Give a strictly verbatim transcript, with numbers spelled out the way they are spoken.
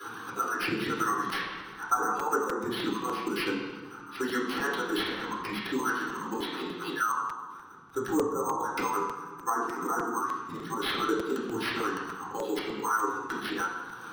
about the teacher courage. I will hold it like this, you must listen, for you can't understand what these two hundred almost gave me now. The poor fellow went on, riding right away into a sort of inward start, almost a wild enthusiasm.